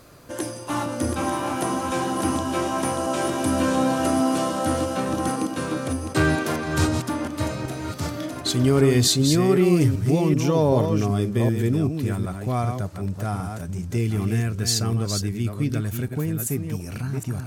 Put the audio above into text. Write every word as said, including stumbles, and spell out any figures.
Signore e signori, buongiorno e benvenuti alla quarta puntata di Daily On Air The Sound of A D V qui dalle frequenze di Radio